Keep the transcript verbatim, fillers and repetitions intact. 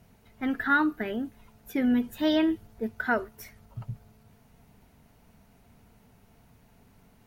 and combing to maintain the coat.